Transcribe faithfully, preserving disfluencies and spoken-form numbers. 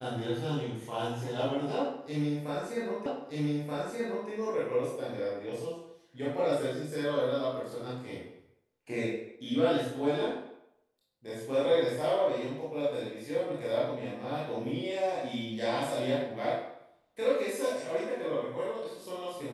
grandiosa en la infancia. La verdad, en mi infancia no, en mi infancia no tengo recuerdos tan grandiosos. Yo, para ser sincero, era la persona que, que iba a la escuela, después regresaba, veía un poco la televisión, me quedaba con mi mamá, comía y ya salía a jugar. Creo que esa, ahorita que lo recuerdo, esos son los que